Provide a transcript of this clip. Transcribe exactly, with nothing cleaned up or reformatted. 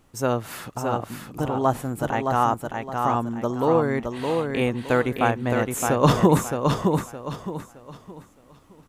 of, of little uh, lessons that little I got that I got from the Lord, the Lord in thirty-five minutes. So, so, so, so.